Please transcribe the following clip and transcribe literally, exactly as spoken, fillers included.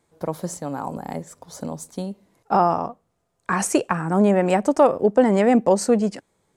profesionálne aj skúsenosti? Uh, asi áno, neviem. Ja toto úplne neviem posúdiť.